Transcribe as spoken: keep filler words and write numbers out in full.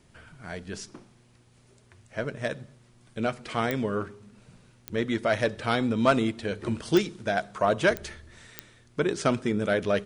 I just haven't had enough time, or maybe if I had time, the money to complete that project. But it's something that I'd like